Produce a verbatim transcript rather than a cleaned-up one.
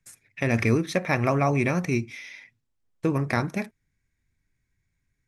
hay là kiểu xếp hàng lâu lâu gì đó thì tôi vẫn cảm giác